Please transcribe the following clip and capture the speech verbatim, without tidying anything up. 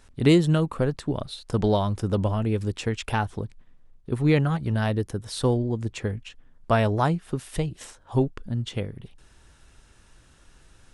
It is no credit to us to belong to the body of the Church Catholic if we are not united to the soul of the Church by a life of faith, hope, and charity.